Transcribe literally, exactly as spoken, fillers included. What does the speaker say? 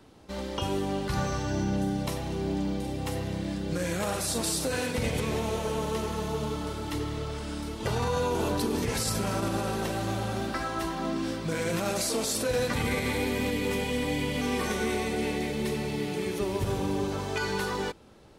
Me has sostenido, oh, tu diestra, me has sostenido.